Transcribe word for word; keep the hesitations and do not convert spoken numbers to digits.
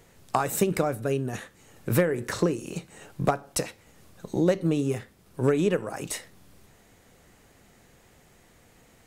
I think I've been very clear, but let me reiterate.